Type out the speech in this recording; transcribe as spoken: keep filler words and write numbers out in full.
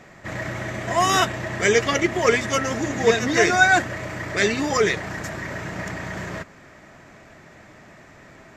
Oh, well, they call the police gonna know who goes to jail. Well, you hold it.